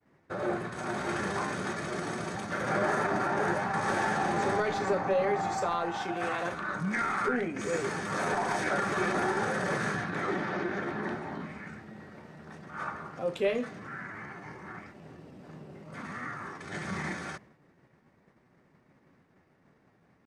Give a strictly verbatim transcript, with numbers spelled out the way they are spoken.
So Rush is up there, as you saw, he's shooting at him. Ooh, wait. Okay.